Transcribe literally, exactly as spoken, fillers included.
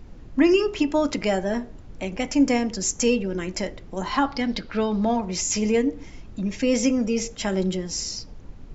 Bringing people together and getting them to stay united will help them to grow more resilient in facing these challenges.